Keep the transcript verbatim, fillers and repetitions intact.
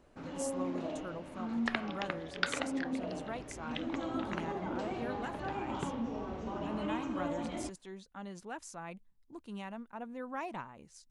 The slow little turtle felt the ten brothers and sisters on his right side looking at him out of their left eyes, and the nine brothers and sisters on his left side looking at him out of their right eyes.